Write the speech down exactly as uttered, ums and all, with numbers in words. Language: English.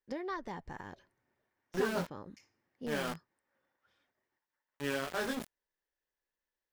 they're not that bad. Some yeah. of them. Yeah. Yeah. I think